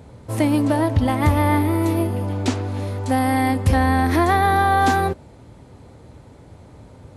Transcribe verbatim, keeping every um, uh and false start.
Think but light that comes